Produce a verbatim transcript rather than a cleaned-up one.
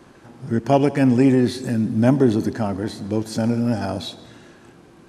The Republican leaders and members of the Congress, both Senate and the House,